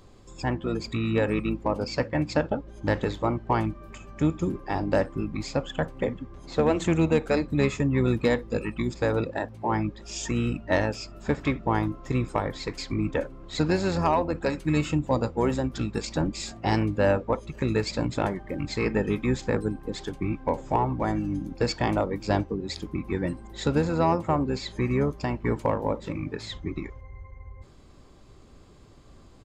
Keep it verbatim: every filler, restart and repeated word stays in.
Central S D reading for the second setup, that is one point two two, and that will be subtracted. So once you do the calculation, you will get the reduced level at point C as fifty point three five six meter. So this is how the calculation for the horizontal distance and the vertical distance, or you can say the reduced level, is to be performed when this kind of example is to be given. So this is all from this video. Thank you for watching this video.